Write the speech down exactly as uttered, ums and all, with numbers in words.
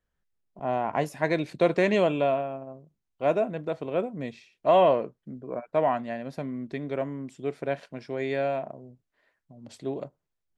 آه عايز حاجة للفطار تاني ولا غدا؟ نبدأ في الغدا ماشي. اه ب- طبعا يعني مثلا ميتين جرام صدور فراخ مشوية او او مسلوقة.